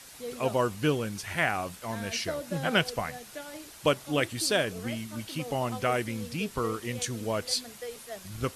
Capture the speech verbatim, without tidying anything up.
of go. our villains have on this show, the, and that's fine. But like you said, we, we keep on diving deeper into what the